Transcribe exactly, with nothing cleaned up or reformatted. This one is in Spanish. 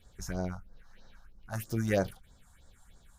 a, a estudiar.